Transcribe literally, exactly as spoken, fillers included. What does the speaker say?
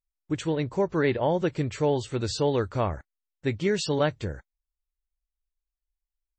which will incorporate all the controls for the solar car. The gear selector